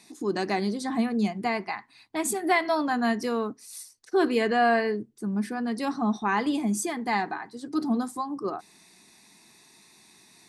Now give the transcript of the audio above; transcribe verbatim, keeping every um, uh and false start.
朴的感觉，就是很有年代感。那现在弄的呢，就特别的怎么说呢，就很华丽、很现代吧，就是不同的风格。